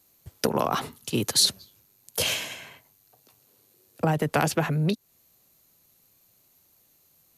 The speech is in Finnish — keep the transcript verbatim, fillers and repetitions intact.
Tervetuloa. Kiitos. Laitetaan vähän mikkiä.